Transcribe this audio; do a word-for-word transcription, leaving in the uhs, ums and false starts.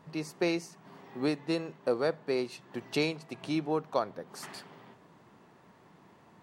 empty space within a web page to change the keyboard context.